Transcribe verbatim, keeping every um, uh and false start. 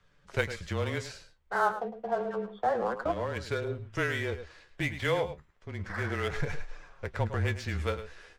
Thanks for joining us. Uh, thanks for having me on the show, Michael. No worries. A very uh, big job putting together a, a comprehensive uh,